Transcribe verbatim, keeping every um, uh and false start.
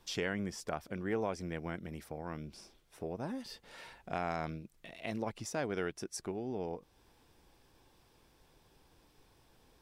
sharing this stuff and realising there weren't many forums for that. Um, and like you say, whether it's at school or